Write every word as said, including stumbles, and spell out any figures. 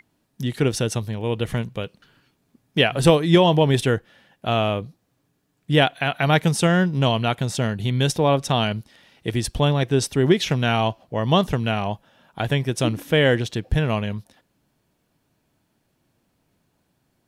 you could have said something a little different, but yeah. So Johan Bouwmeester, uh, yeah, a- am I concerned? No, I'm not concerned. He missed a lot of time. If he's playing like this three weeks from now or a month from now, I think it's unfair just to pin it on him.